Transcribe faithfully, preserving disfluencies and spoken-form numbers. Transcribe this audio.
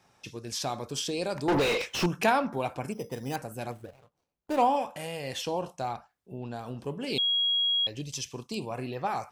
tipo del sabato sera, dove sul campo la partita è terminata zero a zero, però è sorta una, un problema. Il giudice sportivo ha rilevato